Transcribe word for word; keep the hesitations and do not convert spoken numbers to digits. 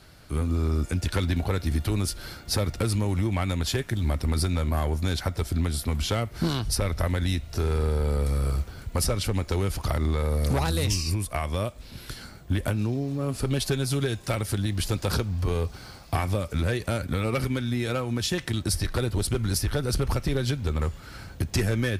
الانتقال الديمقراطي في تونس صارت ازمه، واليوم عندنا مشاكل معناتها ما زلنا ما عوضناش حتى في المجلس نواب الشعب. صارت عمليه ما صارش فما توافق على جوز اعضاء لانه ما فماش تنازلات. تعرف اللي باش تنتخب اعضاء الهيئه رغم اللي راهو مشاكل الاستقالات واسباب الاستقالات اسباب خطيره جدا، راهو اتهامات